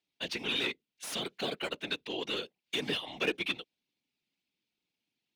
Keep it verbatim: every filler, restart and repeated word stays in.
രാജ്യങ്ങളിലെ സർക്കാർ കടത്തിന്റെ തോത് എന്നെ അമ്പരപ്പിക്കുന്നു.